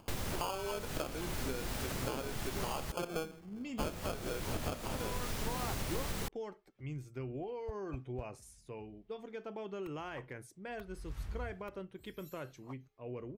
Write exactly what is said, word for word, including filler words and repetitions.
power dimension Your support means the world to us, so don't forget about the like and smash the subscribe button to keep in touch with our